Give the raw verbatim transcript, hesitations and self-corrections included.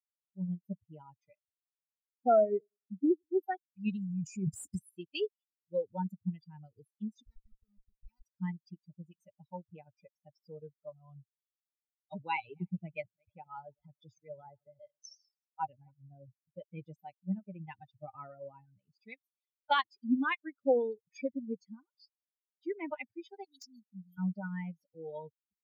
influencer P R trip. So this was like beauty YouTube specific. Well, once upon a time it was Instagram, kind of TikTokers, except the whole P R trips have sort of gone away because I guess the P Rs have just realised that, I don't even know, but they're just like, we're not getting that much of an R O I on these trips. But you might recall Trippin' with Tarte. Do you remember? I'm pretty sure they used to use Maldives or